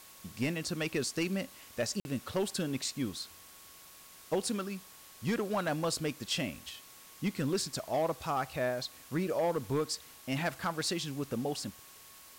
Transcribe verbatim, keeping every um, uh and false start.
beginning to make a statement that's even close to an excuse. Ultimately, you're the one that must make the change. You can listen to all the podcasts, read all the books, and have conversations with the most